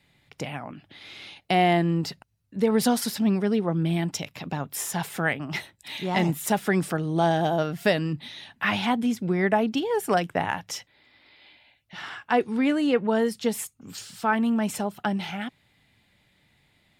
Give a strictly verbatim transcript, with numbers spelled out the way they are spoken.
down. And there was also something really romantic about suffering yes. and suffering for love. And I had these weird ideas like that. I really, it was just finding myself unhappy.